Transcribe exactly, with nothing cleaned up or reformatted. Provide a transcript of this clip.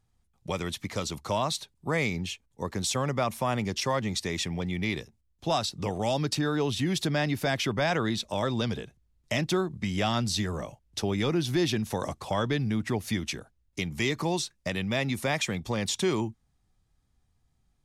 whether it's because of cost, range, or concern about finding a charging station when you need it. Plus, the raw materials used to manufacture batteries are limited. Enter Beyond Zero, Toyota's vision for a carbon-neutral future. In vehicles and in manufacturing plants, too.